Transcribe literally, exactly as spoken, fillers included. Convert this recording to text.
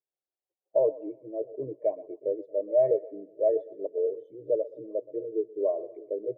Oggi, in alcuni campi, per risparmiare e ottimizzare sul lavoro, si usa la simulazione virtuale che permette